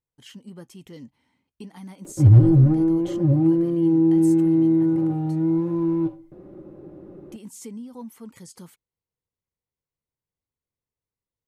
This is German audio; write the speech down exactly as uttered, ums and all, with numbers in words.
deutschen Übertiteln in einer Inszenierung der Deutschen Oper Berlin als Streaming-Angebot. Die Inszenierung von Christoph